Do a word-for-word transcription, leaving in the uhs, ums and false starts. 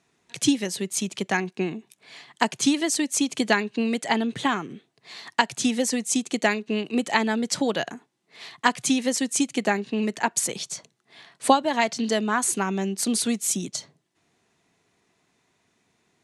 Aktive Suizidgedanken. Aktive Suizidgedanken mit einem Plan. Aktive Suizidgedanken mit einer Methode. Aktive Suizidgedanken mit Absicht. Vorbereitende Maßnahmen zum Suizid.